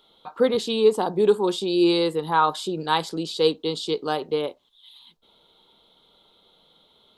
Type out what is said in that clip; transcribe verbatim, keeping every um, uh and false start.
how pretty she is, how beautiful she is, and how she nicely shaped and shit like that.